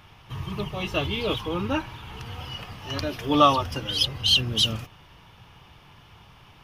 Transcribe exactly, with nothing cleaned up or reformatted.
দুটো পয়সা কি গো সোহনদা? এটা গোলা বাচ্চা দেখো।